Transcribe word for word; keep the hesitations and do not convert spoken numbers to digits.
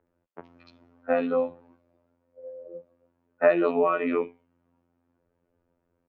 Hello, hello, how are you?